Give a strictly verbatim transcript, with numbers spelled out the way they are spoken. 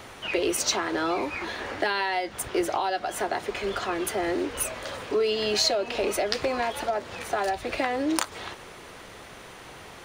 based channel that is all about South African content. We showcase everything that's about South Africans.